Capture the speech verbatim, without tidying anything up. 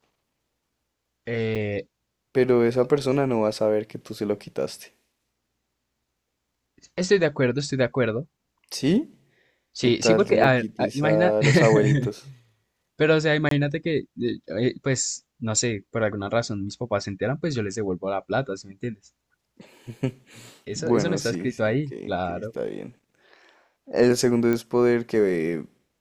Eh, Pero esa persona no va a saber que tú se lo quitaste. Estoy de acuerdo, estoy de acuerdo. ¿Sí? ¿Qué Sí, sí, tal se porque, a lo ver, a- quites imagina, a los abuelitos? pero o sea, imagínate que, eh, eh, pues, no sé, por alguna razón mis papás se enteran, pues yo les devuelvo la plata, ¿sí me entiendes? Eso, eso no Bueno, está sí, escrito sí, ahí, ok, ok, claro. está bien. El segundo es poder que